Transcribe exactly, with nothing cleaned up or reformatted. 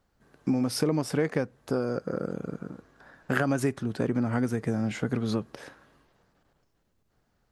ممثلة مصرية كانت آه، غمزت له تقريبا او حاجة زي كده، انا مش فاكر بالظبط.